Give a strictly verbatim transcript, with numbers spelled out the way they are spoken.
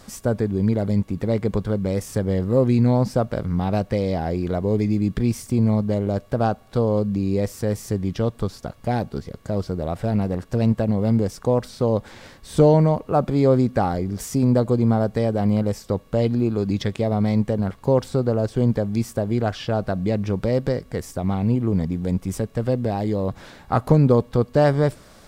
estate duemilaventitré che potrebbe essere rovinosa per Maratea. I lavori di ripristino del tratto di S S diciotto staccatosi a causa della frana del trenta novembre scorso sono la priorità. Il sindaco di Maratea Daniele Stoppelli lo dice chiaramente nel corso della sua intervista rilasciata a Biagio Pepe, che stamani, lunedì ventisette febbraio, ha condotto Terre